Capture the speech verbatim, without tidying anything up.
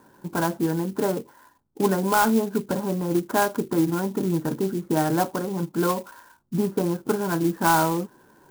comparación entre una imagen súper genérica que te hizo una inteligencia artificial a, por ejemplo, diseños personalizados